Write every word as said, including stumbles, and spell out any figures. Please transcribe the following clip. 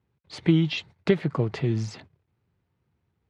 Speech difficulties.